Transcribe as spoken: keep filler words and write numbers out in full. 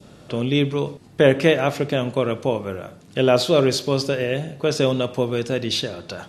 Da un libro perché Africa è ancora povera e la sua risposta è: questa è una povertà di scelta.